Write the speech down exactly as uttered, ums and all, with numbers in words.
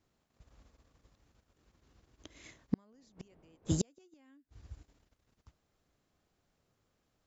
малыш бегает яяя